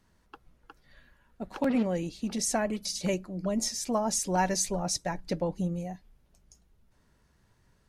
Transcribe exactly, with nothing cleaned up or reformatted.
Accordingly, he decided to take Wenceslaus Ladislaus back to Bohemia.